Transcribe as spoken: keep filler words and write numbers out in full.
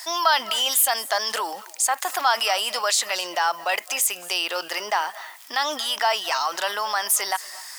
ತುಂಬಾ ಡೀಲ್ಸ್ ಅಂತಂದ್ರು ಸತತವಾಗಿ ಐದು ವರ್ಷಗಳಿಂದ ಬಡ್ತಿ ಸಿಗದೆ ಇರೋದ್ರಿಂದ ನಂಗೀಗ ಯಾವ್ದ್ರಲ್ಲೂ ಮನ್ಸಿಲ್ಲ.